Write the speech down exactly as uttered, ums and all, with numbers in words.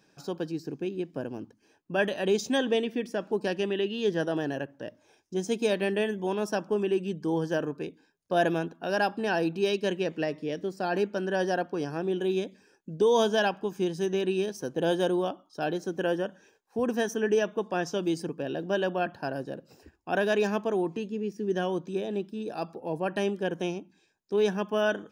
आठ सौ पच्चीस रुपये ये per month. But additional benefits आपको क्या क्या मिलेगी ये ज़्यादा मायने रखता है। जैसे कि अटेंडेंस बोनस आपको मिलेगी दो हज़ार रुपये पर मंथ। अगर आपने आईटीआई करके अप्लाई किया है तो साढ़े पंद्रह हज़ार आपको यहाँ मिल रही है, दो हज़ार आपको फिर से दे रही है, सत्रह हज़ार हुआ, साढ़े सत्रह हज़ार। फूड फैसिलिटी आपको पाँच सौ बीस रुपये, लगभग लगभग अठारह हज़ार। और अगर यहाँ पर ओटी की भी सुविधा होती है, यानी कि आप ओवर टाइम करते हैं तो यहाँ पर